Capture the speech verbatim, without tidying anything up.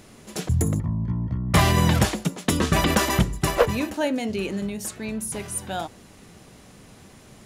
You play Mindy in the new Scream six film.